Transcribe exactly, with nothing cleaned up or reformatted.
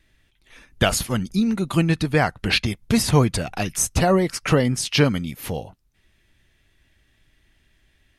Das von ihm gegründete Werk besteht bis heute als Terex Cranes Germany vor.